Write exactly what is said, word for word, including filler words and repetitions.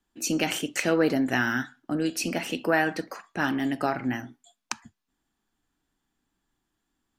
Ti'n gallu clywed yn dda, ond wyt ti'n gallu gweld y cwpan yn y gornel?